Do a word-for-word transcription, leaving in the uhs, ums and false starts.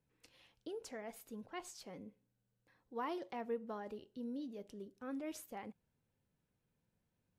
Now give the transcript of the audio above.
Interesting question. While everybody immediately understands